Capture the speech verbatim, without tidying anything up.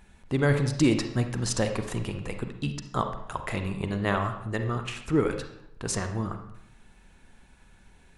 The Americans did make the mistake of thinking they could eat up El Caney in an hour and then march through it to San Juan.